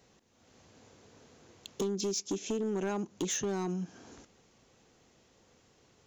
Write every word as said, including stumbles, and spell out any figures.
индийский фильм рам и шиам